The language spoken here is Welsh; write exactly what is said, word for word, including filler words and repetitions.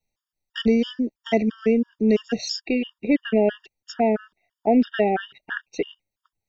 Nid er mwyn neu ddysgu hyd yn oed, taw ond deall ati.